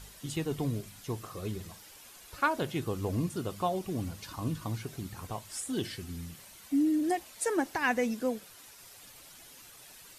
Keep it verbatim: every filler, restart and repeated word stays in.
一些的动物就可以了。它的这个笼子的高度呢，常常是可以达到四十厘米。嗯，那这么大的一个